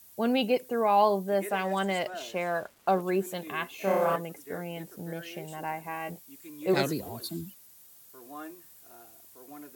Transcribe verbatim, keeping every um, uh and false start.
When we get through all of To this, get I against the wanna Slash, share a what you can recent do Astro Realm is there are experience different mission that I variations. had. You can It That'd use be awesome. for one, uh, for one of